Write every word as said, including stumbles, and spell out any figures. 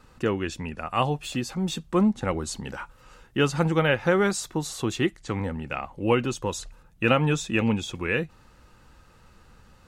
깨우고 계십니다. 아홉 시 삼십 분 지나고 있습니다. 이어서 한 주간의 해외 스포츠 소식 정리합니다. 월드 스포츠 연합뉴스 영문뉴스부의